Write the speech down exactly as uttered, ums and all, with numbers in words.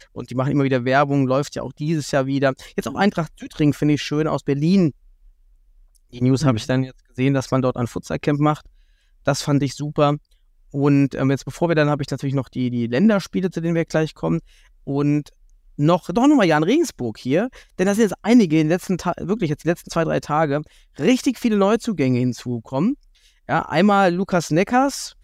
und die machen immer wieder Werbung, läuft ja auch dieses Jahr wieder. Jetzt auch Eintracht Südring finde ich schön aus Berlin. Die News mhm. habe ich dann jetzt gesehen, dass man dort ein Futsal-Camp macht. Das fand ich super. Und ähm, jetzt bevor wir dann, habe ich natürlich noch die, die Länderspiele, zu denen wir gleich kommen. Und noch, doch nochmal Jan Regensburg hier, denn da sind jetzt einige in den letzten Tagen, wirklich jetzt die letzten zwei, drei Tage, richtig viele Neuzugänge hinzugekommen. Ja, einmal Lukas Neckers,